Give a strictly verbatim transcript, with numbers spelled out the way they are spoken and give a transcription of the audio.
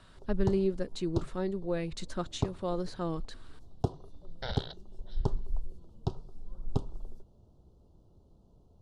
I believe that you would find a way to touch your father's heart.